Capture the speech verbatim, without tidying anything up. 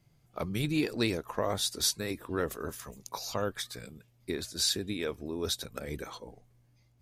Immediately across the Snake River from Clarkston is the city of Lewiston, Idaho.